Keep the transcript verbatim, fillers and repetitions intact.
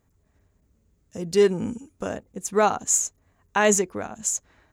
I didn't, but it's Ross. Isaac Ross.